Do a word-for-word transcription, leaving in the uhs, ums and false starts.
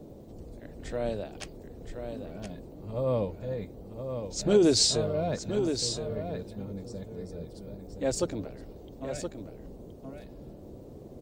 There, try that. Try that. Right. Oh, hey. Oh. Smooth as silk. Right. Smooth as silk. Right. It's moving exactly as I expected. Yeah, it's looking better. Yeah, it's looking better.